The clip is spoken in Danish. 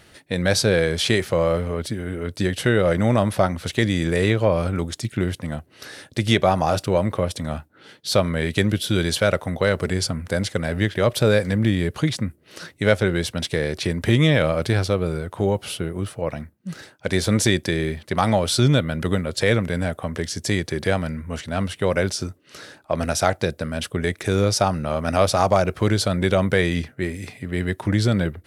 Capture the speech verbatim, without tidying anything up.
en masse chefer og direktører, og i nogle omfang forskellige lagre og logistikløsninger. Det giver bare meget store omkostninger, som igen betyder, at det er svært at konkurrere på det, som danskerne er virkelig optaget af, nemlig prisen. I hvert fald, hvis man skal tjene penge, og det har så været Coops udfordring. Og det er sådan set det er mange år siden, at man begyndte at tale om den her kompleksitet. Det har man måske nærmest gjort altid. Og man har sagt, at man skulle lægge kæder sammen, og man har også arbejdet på det sådan lidt om bag i, ved, ved, ved kulisserne